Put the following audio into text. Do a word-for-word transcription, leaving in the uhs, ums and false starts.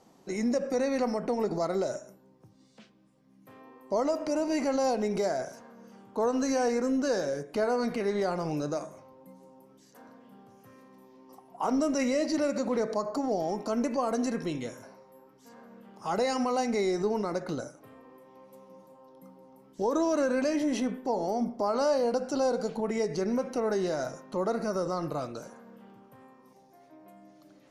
இந்த பிறவியில் மட்டும் உங்களுக்கு வரலை, பல பிறவிகளை நீங்கள் குழந்தையாக இருந்து கிழவன் கிழவியானவங்க தான். அந்தந்த ஏஜில் இருக்கக்கூடிய பக்குவம் கண்டிப்பாக அடைஞ்சிருப்பீங்க. அடையாமலாம் இங்கே எதுவும் நடக்கலை. ஒரு ஒரு ரிலேஷன்ஷிப்பும் பல இடத்துல இருக்கக்கூடிய ஜென்மத்தினுடைய தொடர்கதை தான்றாங்க.